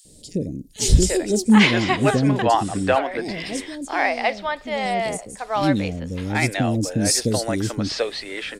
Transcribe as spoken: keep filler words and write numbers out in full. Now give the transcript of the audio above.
Kidding. Kidding. Let's move on. Let's move on. I'm done with the teasing. All right, I just want to cover all our bases. I know, but I just don't like some association